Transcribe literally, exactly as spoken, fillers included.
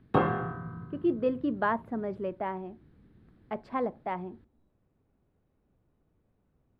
क्योंकि दिल की बात समझ लेता है, अच्छा लगता है।